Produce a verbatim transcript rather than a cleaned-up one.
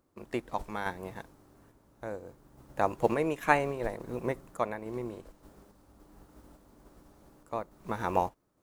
ติดออกมาอย่างเงี้ยฮะเออแต่ผมไม่มีไข้ไม่มีอะไรไม่ก่อนหน้านี้ไม่มีก็มาหาหมอ